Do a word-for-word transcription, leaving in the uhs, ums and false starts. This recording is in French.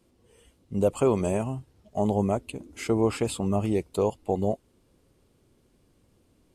D'après Homère, Andromaque chevauchait son mari Hector pendant